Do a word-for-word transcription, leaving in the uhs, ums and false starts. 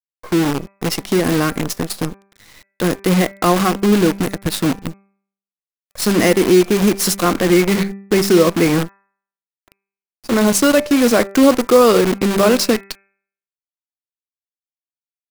kunne risikere en lang anstaltsdom. Så det afhang udelukkende af personen. Sådan er det ikke. Helt så stramt er det ikke ridset op længere. Så man har siddet og kigget og sagt, du har begået en, en voldtægt,